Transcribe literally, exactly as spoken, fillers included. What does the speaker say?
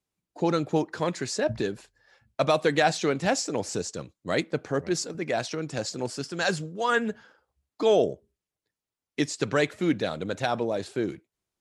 quote unquote contraceptive about their gastrointestinal system, right? The purpose right. of the gastrointestinal system has one goal. It's to break food down, to metabolize food.